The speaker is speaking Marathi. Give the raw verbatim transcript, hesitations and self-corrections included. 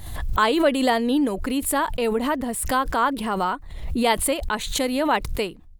आईवडिलांनी नोकरीचा एवढा धसका का घ्यावा, याचे आश्चर्य वाटते.